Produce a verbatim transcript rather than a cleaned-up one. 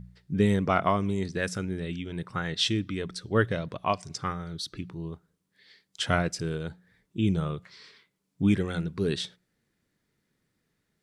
then by all means, that's something that you and the client should be able to work out. But oftentimes people try to, you know, weed around the bush.